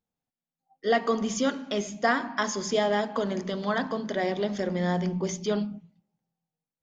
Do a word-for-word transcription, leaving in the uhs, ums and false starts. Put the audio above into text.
La condición está asociada con el temor a contraer la enfermedad en cuestión.